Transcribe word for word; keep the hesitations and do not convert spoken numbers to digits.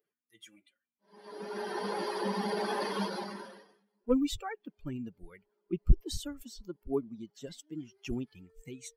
the jointer. When we start to plane the board, we put the surface of the board we had just finished jointing face